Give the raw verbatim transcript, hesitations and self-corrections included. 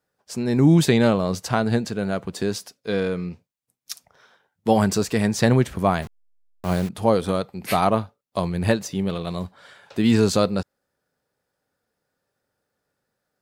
sådan en uge senere, eller noget, så tager han hen til den her protest, øhm, hvor han så skal have en sandwich på vejen. Og han tror jo så, at den starter om en halv time eller noget. Det viser sig så, at den er